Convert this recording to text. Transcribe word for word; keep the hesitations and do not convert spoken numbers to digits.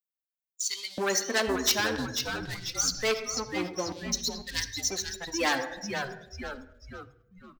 Se le muestra luchando con respecto entonces sus grandes extraviados.